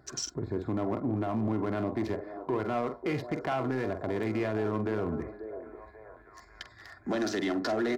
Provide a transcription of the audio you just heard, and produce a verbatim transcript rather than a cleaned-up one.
Pues es una, una muy buena noticia. Gobernador, ¿este cable de La Calera iría de dónde a dónde? Bueno, sería un cable